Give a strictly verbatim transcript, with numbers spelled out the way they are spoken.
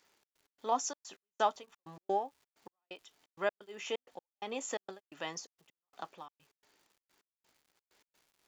Losses resulting from war, riot, revolution, or any similar events do not apply.